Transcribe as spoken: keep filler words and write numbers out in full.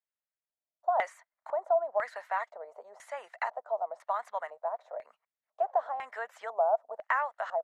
Plus, Quince only works with factories that use safe, ethical, and responsible manufacturing. Get the high-end goods you'll love without the high